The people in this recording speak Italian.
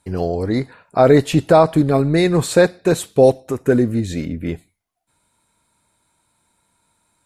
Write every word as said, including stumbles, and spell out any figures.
minori, ha recitato in almeno sette spot televisivi.